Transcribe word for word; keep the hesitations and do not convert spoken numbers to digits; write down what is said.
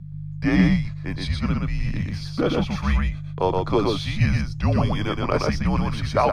day, and she's gonna be a special treat uh, because she is doing it. And when I say doing it, she's out